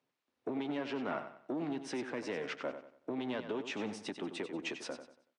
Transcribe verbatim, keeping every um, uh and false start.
У меня жена, умница и хозяюшка. У меня дочь в институте учится.